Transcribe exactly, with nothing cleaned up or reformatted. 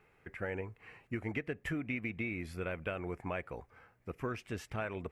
training. You can get the two D V Ds that I've done with Michael. The first is titled